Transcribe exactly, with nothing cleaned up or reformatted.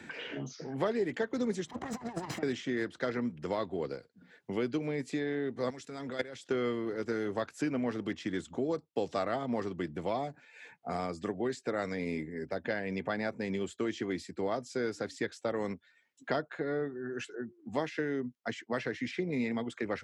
Валерий, как вы думаете, что произойдет в следующие, скажем, два года? Вы думаете, потому что нам говорят, что эта вакцина может быть через год, полтора, может быть, два. А с другой стороны, такая непонятная, неустойчивая ситуация со всех сторон. Как э, ваши, ваши ощущения, я не могу сказать ваши